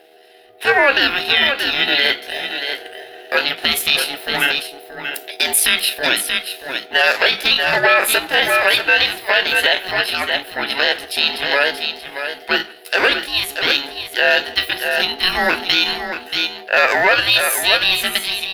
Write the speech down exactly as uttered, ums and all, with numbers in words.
Come on over here to it on your PlayStation four and search for it. Now, it might take you a while. Sometimes it might not even find exactly what you're looking for. You might have to change your mind. But I like these things, uh, the difference between Google and Bing. Uh, one of these C Ds images